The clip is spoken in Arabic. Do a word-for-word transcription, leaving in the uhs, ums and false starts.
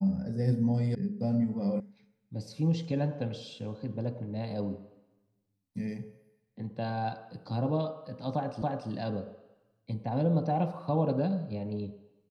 آه، ازايز ميه بانيو بقى. بس في مشكلة انت مش واخد بالك منها قوي. ايه؟ انت الكهرباء اتقطعت اتقطعت للأبد. انت عمال ما تعرف الخبر ده يعني.